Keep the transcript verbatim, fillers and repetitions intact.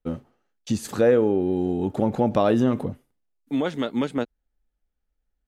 euh, qui se ferait au, au coin-coin parisien, quoi. Moi, je m'a, moi, je m'a...